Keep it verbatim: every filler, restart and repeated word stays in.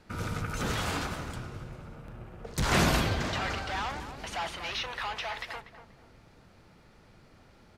Target down. Assassination contract complete.